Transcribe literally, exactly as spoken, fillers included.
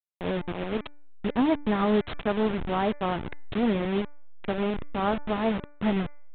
knowledge, the unacknowledged troubles of life are extraordinary troubles caused by